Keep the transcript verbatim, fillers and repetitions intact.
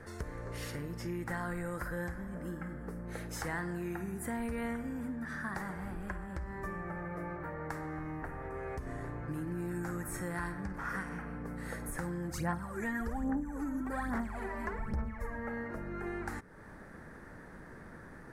谁知道又和你相遇在人海，命运如此安排，总叫人无奈。